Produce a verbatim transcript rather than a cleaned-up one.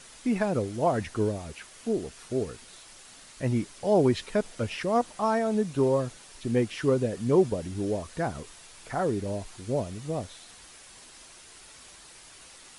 He had a large garage full of Fords, and he always kept a sharp eye on the door to make sure that nobody who walked out carried off one thus.